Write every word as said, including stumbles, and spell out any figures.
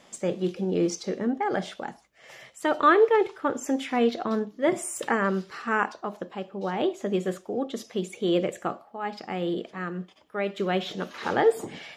that you can use to embellish with. So I'm going to concentrate on this um, part of the paperweight. So there's this gorgeous piece here that's got quite a um, graduation of colours.